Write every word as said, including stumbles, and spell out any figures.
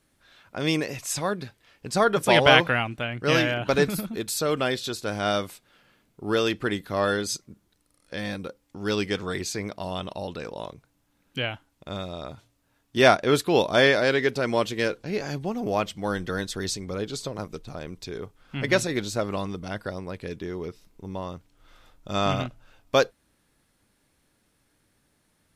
I mean, it's hard. It's hard to it's follow. It's like a background thing, really. Yeah, yeah. But it's it's so nice just to have really pretty cars and really good racing on all day long. Yeah. Uh, yeah, it was cool. I, I had a good time watching it. I, I want to watch more endurance racing, but I just don't have the time to. Mm-hmm. I guess I could just have it on in the background like I do with Le Mans. Uh, mm-hmm. But